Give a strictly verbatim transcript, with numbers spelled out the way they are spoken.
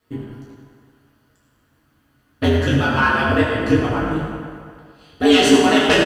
เป็นขึ้นมาบ้านแล้วไม่ได้เป็นขึ้นมาวันนี้พระเยซูไม่ได้เป็น